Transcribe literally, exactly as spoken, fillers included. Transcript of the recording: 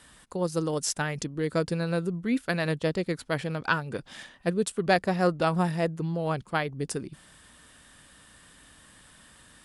caused the Lord Stein to break out in another brief and energetic expression of anger, at which Rebecca held down her head the more and cried bitterly.